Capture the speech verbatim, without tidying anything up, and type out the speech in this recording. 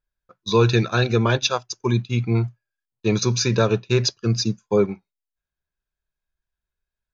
sollte in allen Gemeinschaftspolitiken dem Subsidiaritätsprinzip folgen.